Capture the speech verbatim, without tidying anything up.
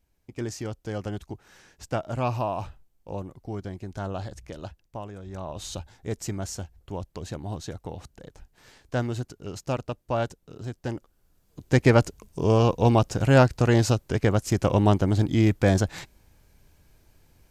mikäli sijoittajilta nyt kun sitä rahaa on kuitenkin tällä hetkellä paljon jaossa etsimässä tuottoisia mahdollisia kohteita. Tämmöiset startuppajat sitten tekevät ö, omat reaktorinsa, tekevät siitä oman tämmöisen I P:nsä.